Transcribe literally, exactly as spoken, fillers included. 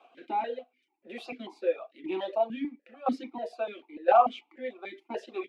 de taille du séquenceur. Et bien entendu, plus un séquenceur est large, plus il va être facile à utiliser.